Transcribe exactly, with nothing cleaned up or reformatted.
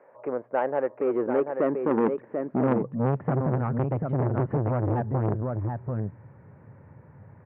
Documents nine hundred pages, make sense of it. Make sense of it. Make sense of an architecture. This is what happened. This is what happened.